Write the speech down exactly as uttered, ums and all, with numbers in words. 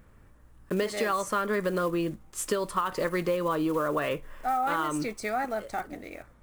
I missed it you, is. Alessandra, even though we still talked every day while you were away. Oh, I um, missed you too. I love talking to you.